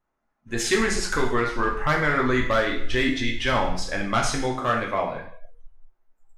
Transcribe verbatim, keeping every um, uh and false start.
The series' covers were primarily by J G Jones and Massimo Carnevale.